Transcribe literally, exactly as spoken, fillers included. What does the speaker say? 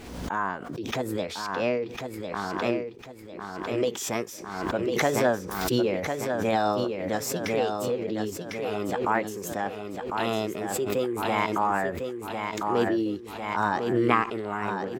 Um, because they're scared, because they're um, scared, because they're um, it makes sense. Um, but because sense. of fear, because of they'll fear, they'll see creativity they'll see and the arts and stuff, and and, and see things that are that maybe uh, not in line with